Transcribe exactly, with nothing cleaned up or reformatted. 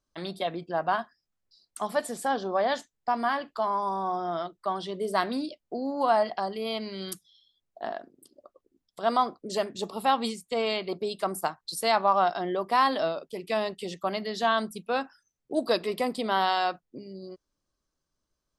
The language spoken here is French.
amis qui habitent là-bas. En fait, c'est ça, je voyage pas mal quand, quand j'ai des amis ou aller... Euh, vraiment, je préfère visiter des pays comme ça. Tu sais, avoir un, un local, euh, quelqu'un que je connais déjà un petit peu ou que quelqu'un qui m'a...